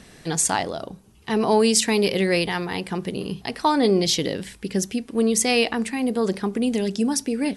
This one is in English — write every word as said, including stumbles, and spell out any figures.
in a silo. I'm always trying to iterate on my company. I call it an initiative because people, when you say, I'm trying to build a company, they're like, you must be rich.